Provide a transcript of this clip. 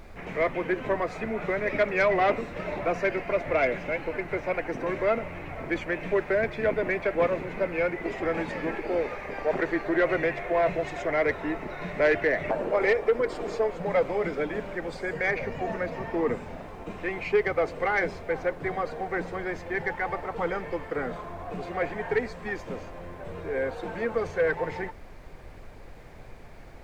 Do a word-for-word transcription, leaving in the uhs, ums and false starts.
para poder de forma simultânea caminhar ao lado da saída para as praias, né? Então tem que pensar na questão urbana, investimento importante, e obviamente agora nós vamos caminhando e costurando isso junto com, com a prefeitura e obviamente com a concessionária aqui da E P R. Olha, tem uma discussão dos moradores ali, porque você mexe um pouco na estrutura. Quem chega das praias percebe que tem umas conversões à esquerda que acaba atrapalhando todo o trânsito. Você imagine três pistas, é, subindo a serra, quando chega